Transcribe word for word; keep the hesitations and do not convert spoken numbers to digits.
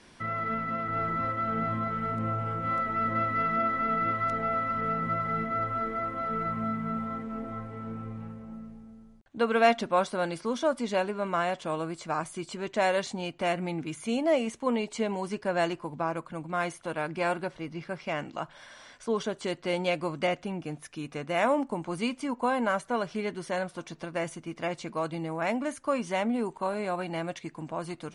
Dobroveče, poštovani slušalci, želi vam Maja Čolović-Vasić. Večerašnji termin visina ispunit će muzika velikog baroknog majstora Georga Friedricha Händla. Slušat ćete njegov Detingenski Te Deum, kompoziciju koja je nastala hiljadu sedamsto četrdeset treće. godine u Engleskoj, zemlji u kojoj je ovaj nemački kompozitor